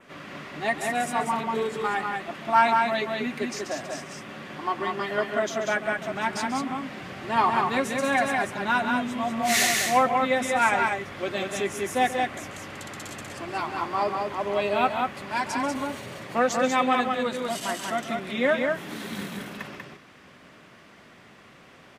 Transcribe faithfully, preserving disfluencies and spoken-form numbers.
Next test I want to do is my applied brake leakage test. I'm going to bring my air pressure back up to maximum. Now, on this test, I cannot lose no more than four P S I within sixty seconds. So now, I'm all, all the way up, up to maximum. First thing I want to do is put my truck in gear.